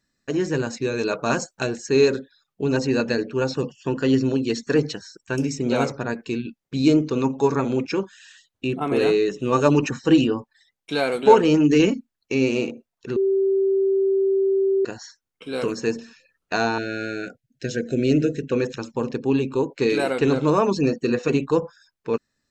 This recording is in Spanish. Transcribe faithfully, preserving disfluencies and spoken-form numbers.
calles de la ciudad de La Paz, al ser una ciudad de altura, son, son calles muy estrechas. Están diseñadas Claro. para que el viento no corra mucho y Ah, mira. pues no haga mucho frío. Claro, Por claro, ende, eh, cas- claro, entonces, ah, te recomiendo que tomes transporte público, que, claro, que nos claro. movamos en el teleférico